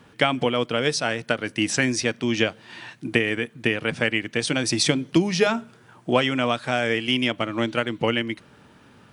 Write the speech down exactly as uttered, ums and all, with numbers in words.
campo la otra vez a esta reticencia tuya de, de, de referirte. ¿Es una decisión tuya o hay una bajada de línea para no entrar en polémica?